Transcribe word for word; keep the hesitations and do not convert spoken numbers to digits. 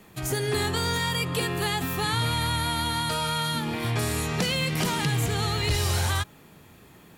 So never let it get that far.